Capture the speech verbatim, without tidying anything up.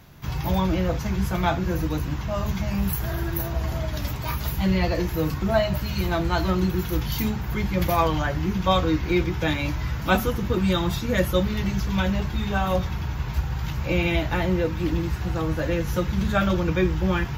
My mom ended up taking some out because it wasn't clothing. And then I got this little blankie, and I'm not gonna leave this little cute freaking bottle. Like, this bottle is everything. My sister put me on. She had so many of these for my nephew, y'all. And I ended up getting these because I was like, they're so cute. Y'all know when the baby's born,